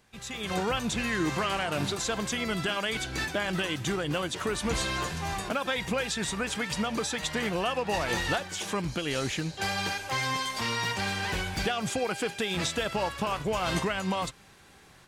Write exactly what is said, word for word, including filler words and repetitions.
eighteen will run to you. Bryan Adams at seventeen and down eight. Band-Aid, Do They Know It's Christmas? And up eight places to this week's number sixteen, Loverboy. That's from Billy Ocean. Down four to fifteen, Step Off Part one, Grandmaster.